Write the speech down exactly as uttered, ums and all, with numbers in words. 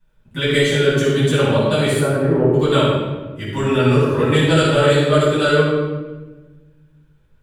అప్లికేషన్లో చూపించిన మొత్తం ఇస్తానని ఒప్పుకున్నాను. ఇప్పుడు నన్ను రెండింతల ధర ఎందుకు అడుగుతున్నారు?